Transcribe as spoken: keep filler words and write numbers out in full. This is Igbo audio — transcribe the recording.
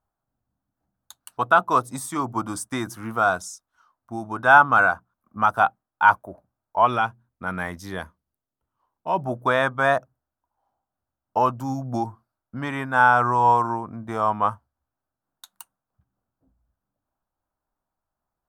Port Harcourt, isi obodo steeti Rivers, bụ obodo a maara maka akụ ọla na Naịjirịa. Ọ bụkwa ebe ọdụ ụgbọ mmiri na-arụ ọrụ ndị ọma.